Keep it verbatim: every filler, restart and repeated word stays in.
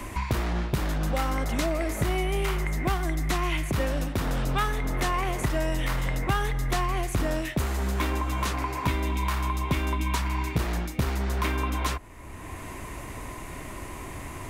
Wild horses run faster, run faster, run faster.